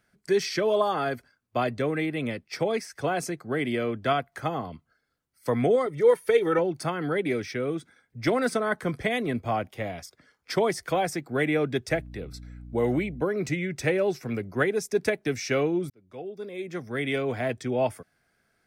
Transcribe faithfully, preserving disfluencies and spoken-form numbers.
this show alive by donating at choice classic radio dot com. For more of your favorite old-time radio shows, join us on our companion podcast, Choice Classic Radio Detectives, where we bring to you tales from the greatest detective shows the golden age of radio had to offer.